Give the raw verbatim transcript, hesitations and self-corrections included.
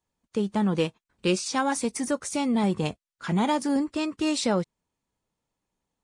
ていたので、列車は接続線内で必ず運転停車を